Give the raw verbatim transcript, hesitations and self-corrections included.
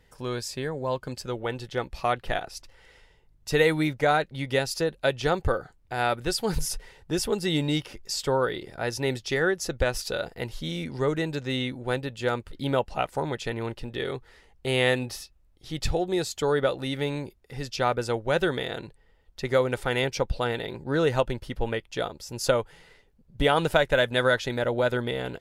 Lewis here. Welcome to the When to Jump podcast. Today we've got, you guessed it, a jumper. Uh, this one's this one's a unique story. Uh, his name's Jared Sebesta, and he wrote into the When to Jump email platform, which anyone can do, and he told me a story about leaving his job as a weatherman to go into financial planning, really helping people make jumps. And so, beyond the fact that I've never actually met a weatherman,